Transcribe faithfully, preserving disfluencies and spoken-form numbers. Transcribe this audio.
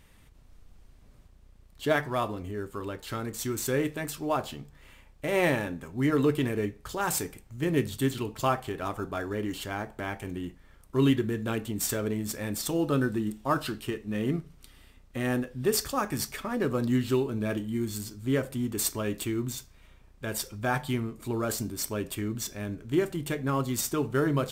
Jack Roblin here for Electronics U S A. Thanks for watching. And we are looking at a classic vintage digital clock kit offered by Radio Shack back in the early to mid nineteen seventies and sold under the Archer kit name. And this clock is kind of unusual in that it uses V F D display tubes. That's vacuum fluorescent display tubes, and V F D technology is still very much